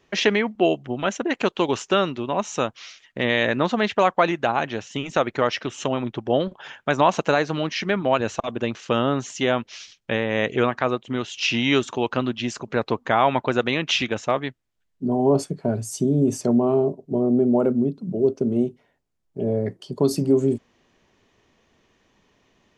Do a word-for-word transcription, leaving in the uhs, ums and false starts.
achei meio bobo, mas sabia que eu tô gostando? Nossa, é, não somente pela qualidade, assim, sabe, que eu acho que o som é muito bom, mas nossa, traz um monte de memória, sabe, da infância, é, eu na casa dos meus tios, colocando disco pra tocar, uma coisa bem antiga, sabe? Nossa, cara, sim, isso é uma, uma memória muito boa também. É, que conseguiu viver